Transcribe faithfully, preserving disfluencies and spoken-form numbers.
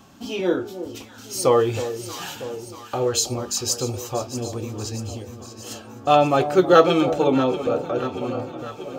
Here. Sorry. Our smart system thought nobody was in here. Um, I could grab him and pull him out, but I don't want to.